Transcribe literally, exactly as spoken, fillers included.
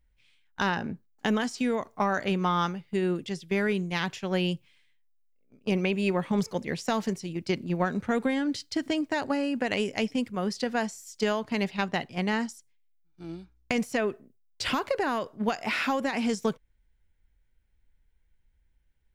Um, unless you are a mom who just very naturally, and maybe you were homeschooled yourself, and so you didn't, you weren't programmed to think that way. But I, I think most of us still kind of have that in us. Mm-hmm. And so talk about what, how that has looked.